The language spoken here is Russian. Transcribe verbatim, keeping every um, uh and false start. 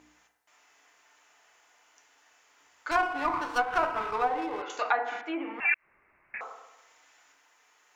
Как Леха Закатан говорила, что А четыре